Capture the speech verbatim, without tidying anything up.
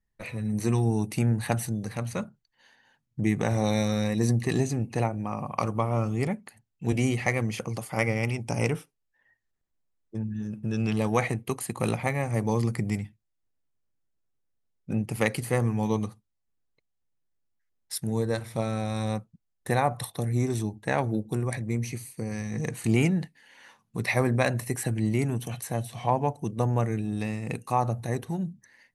احنا ننزلوا تيم خمسة ضد خمسة. بيبقى لازم ت... لازم تلعب مع أربعة غيرك، ودي حاجة مش ألطف حاجة، يعني أنت عارف إن إن لو واحد توكسيك ولا حاجة هيبوظ لك الدنيا. أنت فا- أكيد فاهم الموضوع ده. اسمه إيه ده؟ فتلعب تختار هيروز وبتاع، وكل واحد بيمشي في في لين، وتحاول بقى أنت تكسب اللين وتروح تساعد صحابك وتدمر ال- القاعدة بتاعتهم.